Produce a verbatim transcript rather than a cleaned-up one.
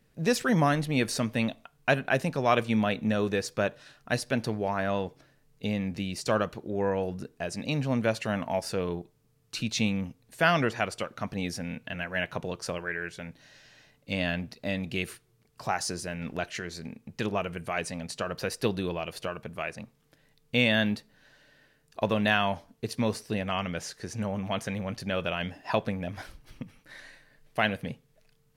This reminds me of something, I, I think a lot of you might know this, but I spent a while in the startup world as an angel investor and also teaching founders how to start companies. And, and I ran a couple accelerators and and and gave classes and lectures and did a lot of advising on startups. I still do a lot of startup advising. And although now it's mostly anonymous because no one wants anyone to know that I'm helping them. Fine with me.